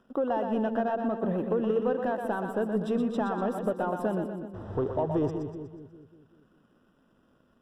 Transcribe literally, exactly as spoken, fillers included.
को लागि नकारात्मक रहेको लेबरका सांसद जिम चामर्स बताउँछन्।